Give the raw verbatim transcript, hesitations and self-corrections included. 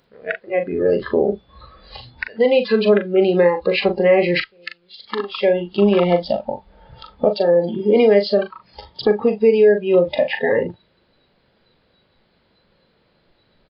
I think that'd be really cool. They need some sort of mini-map or something as you're skating, just to kind of show you, give you a heads up on what's around you. Anyway, so it's my quick video review of Touch Grind.